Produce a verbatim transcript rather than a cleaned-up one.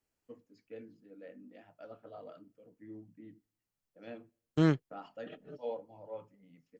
سوفت سكيلز لاني هبقى داخل على انترفيو جديد. تمام. امم فهحتاج اطور مهاراتي في